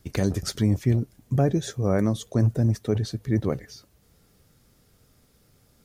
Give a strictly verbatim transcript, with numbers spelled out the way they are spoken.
Musical de Springfield, varios ciudadanos cuentan historias espirituales.